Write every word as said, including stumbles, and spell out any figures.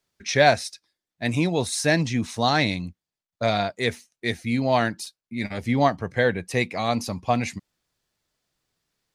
chest, and he will send you flying uh, if if you aren't you know if you aren't prepared to take on some punishment.